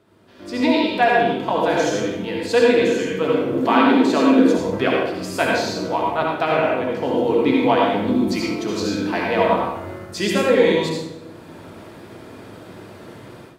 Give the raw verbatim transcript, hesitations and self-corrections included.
今天一旦你泡在水里面，身体的水分无法有效率的从表皮散失的话，那当然会透过另外一个路径，就是排尿啦。其三的原因。